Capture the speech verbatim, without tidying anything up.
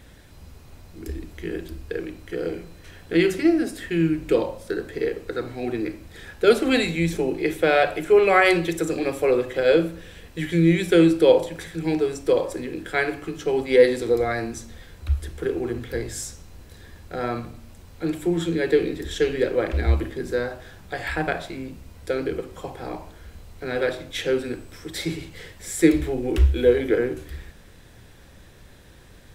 Really good. There we go. Now you'll see there's two dots that appear as I'm holding it. Those are really useful if uh, if your line just doesn't want to follow the curve. You can use those dots, you can hold those dots and you can kind of control the edges of the lines to put it all in place. Um, unfortunately I don't need to show you that right now because uh, I have actually done a bit of a cop out and I've actually chosen a pretty simple logo.